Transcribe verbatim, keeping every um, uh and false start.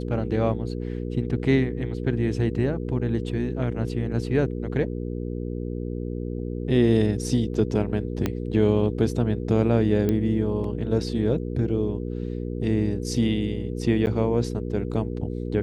para dónde vamos. Siento que hemos perdido esa idea por el hecho de haber nacido en la ciudad, ¿no cree? Eh, sí, totalmente. Yo pues también toda la vida he vivido en la ciudad, pero eh, sí, sí he viajado bastante al campo, ya